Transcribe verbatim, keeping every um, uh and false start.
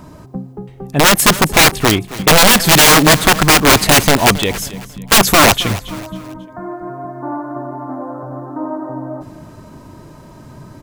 And that's it for part three. In the next video, we'll talk about rotating objects. Thanks for watching.